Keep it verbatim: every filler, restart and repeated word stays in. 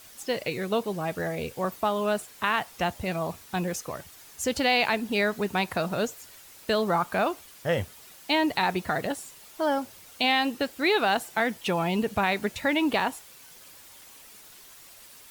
at your local library or follow us at deathpanel underscore. So today I'm here with my co-hosts, Phil Rocco. Hey. And Abby Cardis. Hello. And the three of us are joined by returning guests,